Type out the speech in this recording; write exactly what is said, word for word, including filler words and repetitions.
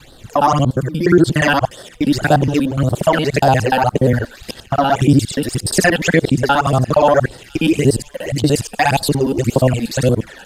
Um, for years now, he's probably one of the funniest guys out there. Uh, he's just eccentric, he's out on the card, he is just absolutely funny. So,